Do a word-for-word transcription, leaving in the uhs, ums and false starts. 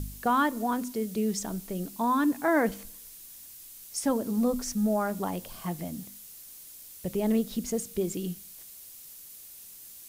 God wants to do something on earth so it looks more like heaven. But the enemy keeps us busy